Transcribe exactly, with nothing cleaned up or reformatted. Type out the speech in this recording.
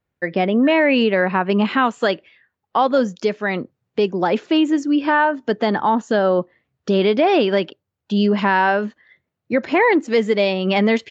or getting married or having a house, like all those different big life phases we have, but then also day to day, like, do you have your parents visiting and there's